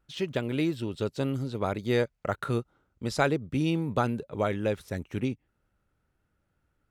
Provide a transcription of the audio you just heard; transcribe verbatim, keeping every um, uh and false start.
یہِ چھےٚ جنگلی زُو ذٲژن ہٕنٛز واریاہ ركھہٕ ، مِثالے بھیم بنٛدھ وایلڈ لایف سینکچری